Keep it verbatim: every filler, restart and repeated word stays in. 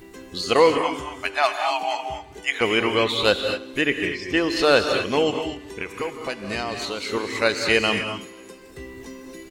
Вздрогнув, поднял голову, тихо выругался, перекрестился, зевнул, рывком поднялся, шурша сеном.